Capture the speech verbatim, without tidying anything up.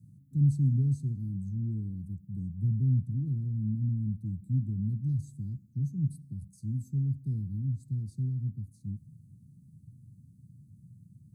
comme c'est là, c'est rendu euh, avec de, de bons trous, alors on demande au M T Q de mettre de l'asphalte, juste une petite partie, sur leur terrain, ça leur appartient.